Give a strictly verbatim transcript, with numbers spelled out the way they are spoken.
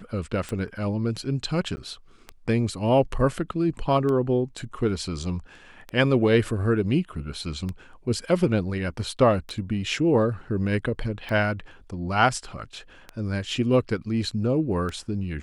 of definite elements and touches, things all perfectly ponderable to criticism, and the way for her to meet criticism was evidently at the start to be sure her makeup had had the last touch and that she looked at least no worse than usual.